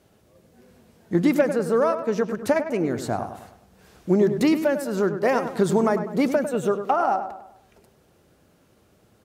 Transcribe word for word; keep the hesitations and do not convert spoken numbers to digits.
Your defenses are up because you're protecting yourself. When your defenses are down, because when my defenses are up,